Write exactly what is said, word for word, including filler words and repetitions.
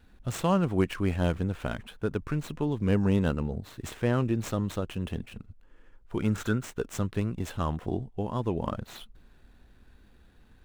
a sign of which we have in the fact that the principle of memory in animals is found in some such intention, for instance that something is harmful or otherwise.